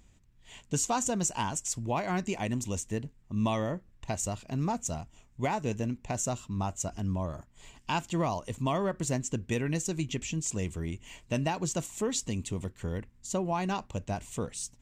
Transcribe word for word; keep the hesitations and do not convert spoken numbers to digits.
The Sfas Emes asks, why aren't the items listed Maror, Pesach, and Matzah, rather than Pesach, Matzah, and Maror? After all, if Maror represents the bitterness of Egyptian slavery, then that was the first thing to have occurred, so why not put that first?